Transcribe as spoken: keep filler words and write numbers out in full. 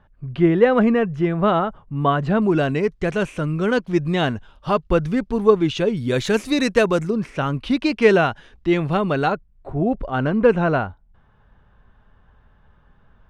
गेल्या महिन्यात जेव्हा माझ्या मुलाने त्याचा संगणक विज्ञान हा पदवीपूर्व विषय यशस्वीरित्या बदलून सांख्यिकी केला तेव्हा मला खूप आनंद झाला.